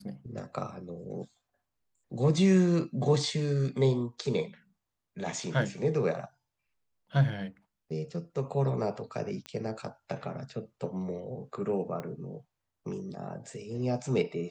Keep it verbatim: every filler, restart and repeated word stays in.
ね。なんかあの、ごじゅうごしゅうねん記念らしいんはい。ですね、どうやら。はいはい。で、ちょっとコロナとかで行けなかったから、ちょっともうグローバルのみんな全員集めて